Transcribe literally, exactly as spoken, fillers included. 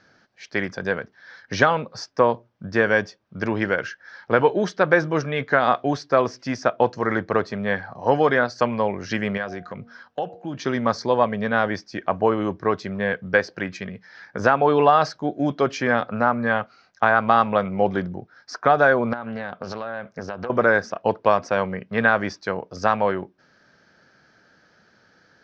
štyridsaťdeväť. Žalm stodeväť, druhý verš. Lebo ústa bezbožníka a ústa lstí sa otvorili proti mne. Hovoria so mnou živým jazykom. Obklúčili ma slovami nenávisti a bojujú proti mne bez príčiny. Za moju lásku útočia na mňa a ja mám len modlitbu. Skladajú na mňa zlé, za dobré sa odplácajú mi nenávisťou za moju